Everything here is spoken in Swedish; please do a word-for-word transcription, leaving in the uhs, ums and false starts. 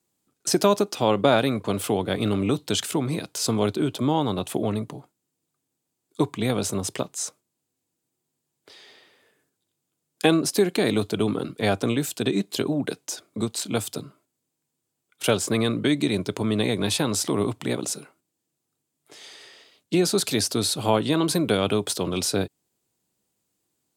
Citatet har bäring på en fråga inom luthersk fromhet som varit utmanande att få ordning på. Upplevelsernas plats. En styrka i lutherdomen är att den lyfter det yttre ordet, Guds löften. Frälsningen bygger inte på mina egna känslor och upplevelser. Jesus Kristus har genom sin död och uppståndelse